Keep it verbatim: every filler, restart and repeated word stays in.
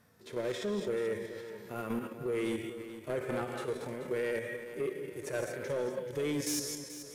situation where um, we open up to a point where it, it's out of control. These